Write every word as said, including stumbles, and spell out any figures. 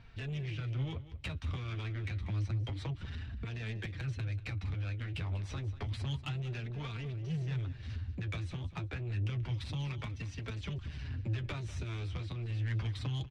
Yannick Jadot, quatre virgule quatre-vingt-cinq pour cent. Valérie Pécresse avec quatre virgule quarante-cinq pour cent. Anne Hidalgo arrive dixième, dépassant à peine les deux pour cent. La participation dépasse soixante-dix-huit pour cent.